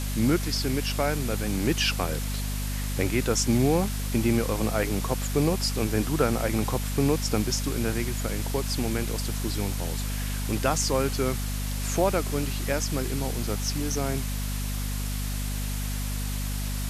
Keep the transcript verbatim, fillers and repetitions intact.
möglichst viel mitschreiben, weil wenn ihr mitschreibt, dann geht das nur, indem ihr euren eigenen Kopf benutzt. Und wenn du deinen eigenen Kopf benutzt, dann bist du in der Regel für einen kurzen Moment aus der Fusion raus. Und das sollte vordergründig erstmal immer unser Ziel sein.